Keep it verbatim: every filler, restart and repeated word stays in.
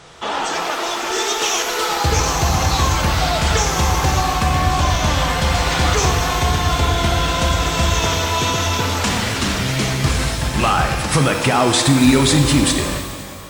Live from the G A U Studios in Houston,